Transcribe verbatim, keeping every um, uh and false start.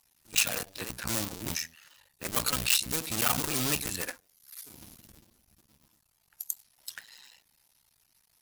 işaretleri tamam olmuş. E, bakan kişi diyor ki yağmur inmek üzere.